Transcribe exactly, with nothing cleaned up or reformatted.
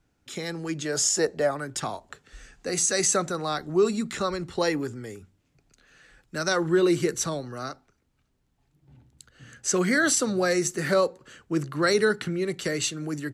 can we just sit down and talk? They say something like, will you come and play with me? Now that really hits home, right? So here are some ways to help with greater communication with your